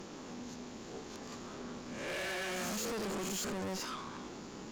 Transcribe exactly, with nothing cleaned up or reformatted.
Что ты хочешь сказать?